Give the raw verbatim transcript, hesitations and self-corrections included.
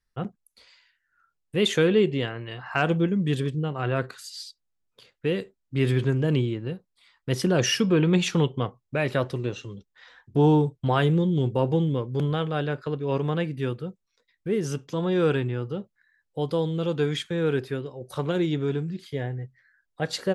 Ve şöyleydi yani her bölüm birbirinden alakasız ve birbirinden iyiydi. Mesela şu bölümü hiç unutmam. Belki hatırlıyorsundur. Bu maymun mu, babun mu bunlarla alakalı bir ormana gidiyordu ve zıplamayı öğreniyordu. O da onlara dövüşmeyi öğretiyordu. O kadar iyi bölümdü ki yani. Açık